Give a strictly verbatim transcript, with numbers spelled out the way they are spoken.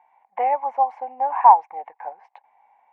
There was also no house near the coast.